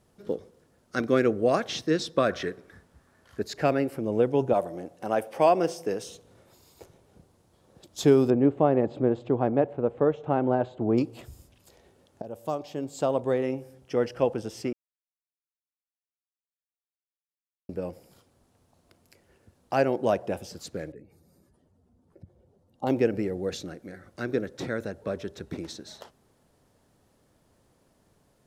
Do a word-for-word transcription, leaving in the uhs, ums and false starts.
I'm going to watch this budget that's coming from the Liberal government, and I've promised this to the new finance minister, who I met for the first time last week at a function celebrating George Cope as a C E O. Bill, I don't like deficit spending. I'm going to be your worst nightmare. I'm going to tear that budget to pieces.